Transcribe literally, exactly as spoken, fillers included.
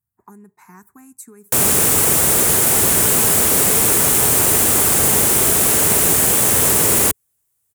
on the pathway to a